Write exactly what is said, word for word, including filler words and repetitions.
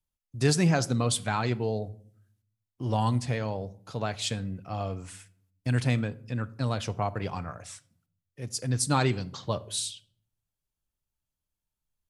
Disney has the most valuable long tail collection of entertainment intellectual property on earth. It's, and it's not even close.